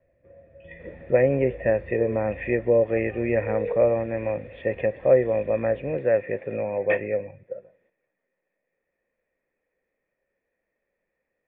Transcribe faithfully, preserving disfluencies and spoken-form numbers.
و این یک تاثیر منفی واقعی روی همکارانمان، شرکت‌هایمان و مجموع ظرفیت نوآوری‌مان دارد.